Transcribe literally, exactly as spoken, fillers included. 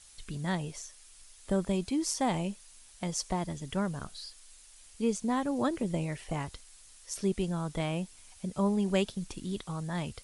to be nice, though they do say, as fat as a dormouse. It is not a wonder they are fat, sleeping all day and only waking to eat all night.